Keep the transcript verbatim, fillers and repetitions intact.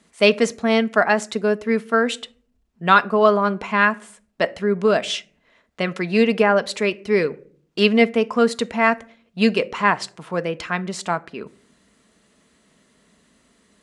Safest plan for us to go through first? Not go along paths, but through bush. Then for you to gallop straight through. Even if they close to path, you get past before they time to stop you.